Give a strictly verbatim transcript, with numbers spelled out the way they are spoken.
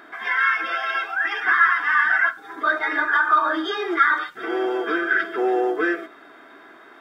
Вот оно какое наше.